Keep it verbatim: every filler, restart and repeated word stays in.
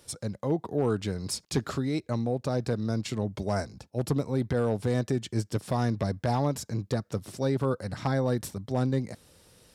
and Oak Origins to create a multi-dimensional blend. Ultimately, Barrel Vantage is defined by balance and depth of flavor and highlights the blending